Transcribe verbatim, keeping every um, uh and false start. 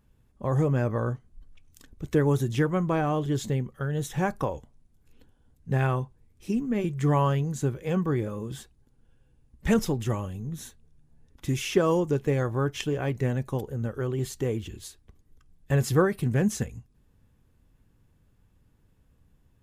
or whomever, but there was a German biologist named Ernest Haeckel. Now, he made drawings of embryos, pencil drawings, to show that they are virtually identical in the earliest stages. And it's very convincing.